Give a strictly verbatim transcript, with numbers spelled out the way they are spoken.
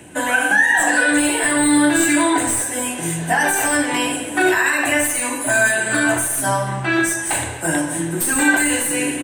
Tell me how much you miss me. That's funny, I guess you heard my songs. Well, I'm too busy.